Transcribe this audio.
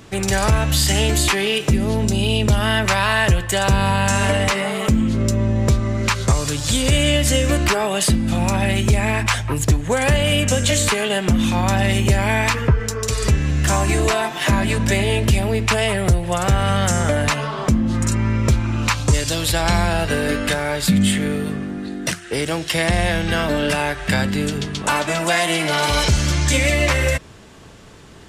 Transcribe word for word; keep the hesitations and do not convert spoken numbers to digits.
Up same street, you, me, my ride or die. All the years they would grow us apart, yeah. Moved away, but you're still in my heart, yeah. Call you up, how you been? Can we play and rewind? Yeah, those other guys you choose, they don't care, no, like I do. I've been waiting on you.